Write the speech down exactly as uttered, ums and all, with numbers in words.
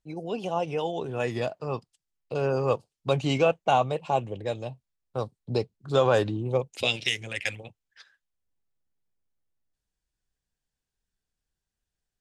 โอ้โฮยาเยอะอะไรอย่างเงี้ยแบบเออแบบบางทีก็ตามไม่ทันเหมือนกันนะแบบเด็กสมัยนี้แบบฟังเพลงอะไรกันวะ